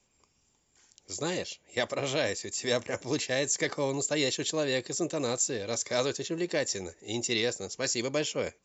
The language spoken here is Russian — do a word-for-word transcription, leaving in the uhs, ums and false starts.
Знаешь, я поражаюсь, у тебя прям получается какого настоящего человека с интонацией. Рассказывать очень увлекательно и интересно. Спасибо большое.